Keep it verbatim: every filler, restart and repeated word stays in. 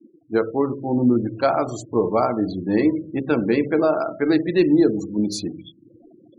de acordo com o número de casos prováveis de dengue e também pela, pela epidemia dos municípios.